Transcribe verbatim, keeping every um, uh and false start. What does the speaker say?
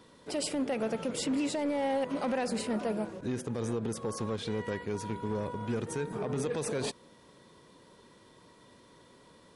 Ojca Świętego, takie przybliżenie obrazu świętego. Jest to bardzo dobry sposób właśnie na tak zwykłego odbiorcy, aby zapoznać